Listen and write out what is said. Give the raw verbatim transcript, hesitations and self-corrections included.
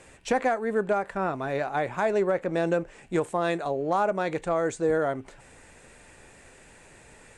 check out reverb dot com. I, I highly recommend them. You'll find a lot of my guitars there. I'm